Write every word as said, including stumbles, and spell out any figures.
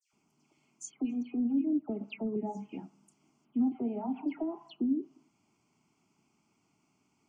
Se distribuyen por Eurasia, norte de África y